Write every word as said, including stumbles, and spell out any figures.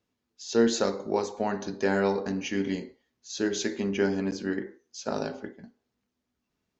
Sursok was born to Darrell and Julie Sursok in Johannesburg, South Africa.